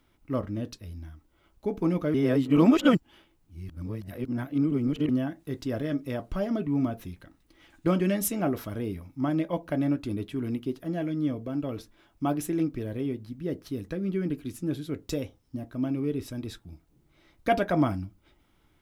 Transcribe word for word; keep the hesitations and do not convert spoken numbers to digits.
lornet ei nam koponi ka ya jolo musdo yembo ja ibna inulo inunya e T R M e apaya maduong' mar Thika. Donjo nen sing aluf ariyo mane ok kaneno tiende chulo nikech anyalo nyiewo bundles mag siling piero ariyo G B achiel tawinjo wende Christina Suso te nyaka mane were Sunday school. Kata kamano